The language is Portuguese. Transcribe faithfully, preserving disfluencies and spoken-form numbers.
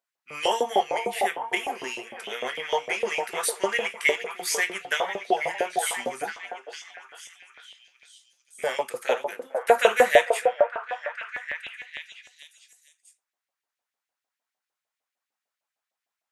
Normalmente é bem lento, é um animal bem lento, mas quando ele quer, ele consegue dar uma corrida absurda. Não, tartaruga. Tartaruga é réptil.